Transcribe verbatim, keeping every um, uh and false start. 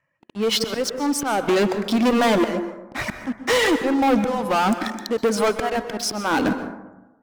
Ești responsabil cu ghilimele în Moldova de dezvoltarea personală.